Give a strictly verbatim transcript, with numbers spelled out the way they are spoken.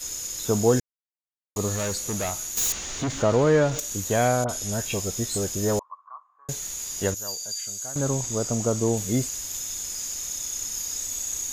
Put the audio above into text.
все больше погружаюсь туда. И второе, я начал записывать велоподкасты. Я взял экшн-камеру в этом году и